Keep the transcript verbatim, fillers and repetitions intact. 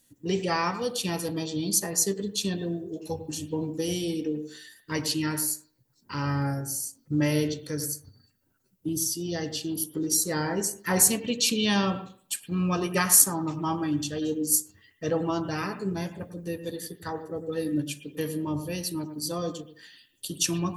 ligava, tinha as emergências, aí sempre tinha ali o, o corpo de bombeiro, aí tinha as, as médicas em si, aí tinha os policiais, aí sempre tinha tipo uma ligação normalmente, aí eles eram mandados, né, para poder verificar o problema. Tipo, teve uma vez um episódio que tinha uma